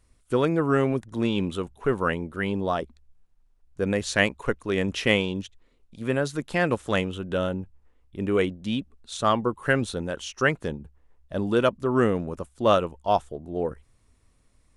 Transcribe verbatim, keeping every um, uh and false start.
filling the room with gleams of quivering green light. Then they sank quickly and changed, even as the candle flames had done, into a deep, somber crimson that strengthened and lit up the room with a flood of awful glory.